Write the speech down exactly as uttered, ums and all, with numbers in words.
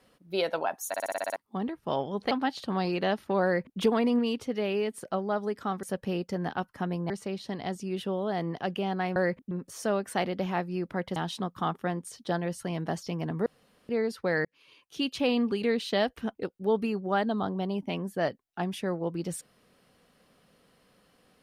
via the website. Wonderful. Well, thank you so much, Tomohiro, for joining me today. It's a lovely conversation in the upcoming conversation as usual. And again, I'm so excited to have you participate in the National Conference, Generously Investing in Emerging Leaders, where keychain leadership it will be one among many things that I'm sure will be discussed